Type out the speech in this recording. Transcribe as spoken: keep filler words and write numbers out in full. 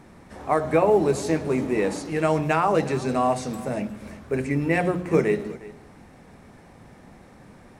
Our goal is simply this. You know, knowledge is an awesome thing, but if you never put it